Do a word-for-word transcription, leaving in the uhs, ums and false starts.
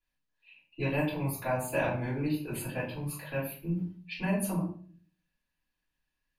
Die Rettungsgasse ermöglicht es Rettungskräften, schnell zum